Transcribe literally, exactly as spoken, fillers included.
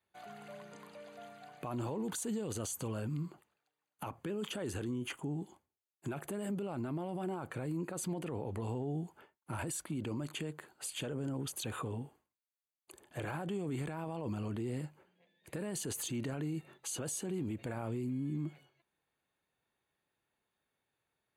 Pan Holub seděl za stolem a pil čaj z hrníčku, na kterém byla namalovaná krajinka s modrou oblohou a hezký domeček s červenou střechou. Rádio vyhrávalo melodie, které se střídaly s veselým vyprávěním